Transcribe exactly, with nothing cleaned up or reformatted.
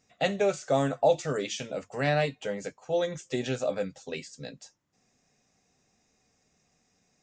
Endoskarn alteration of granite during the cooling stages of emplacement.